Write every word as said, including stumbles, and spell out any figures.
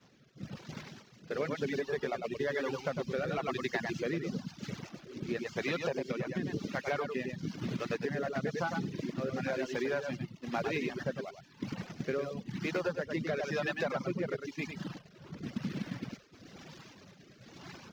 Pero bueno, es evidente que la política que le gusta torpedear es la política en diferido. Y en diferido territorialmente. Está claro que donde tiene la cabeza, no de manera diferida, es en Madrid y en Venezuela. Pero pido desde aquí encarecidamente a Rajoy que rectifique.